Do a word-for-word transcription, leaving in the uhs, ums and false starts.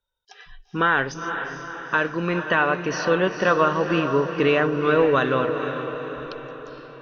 Marx argumentaba que sólo el trabajo vivo crea un nuevo valor.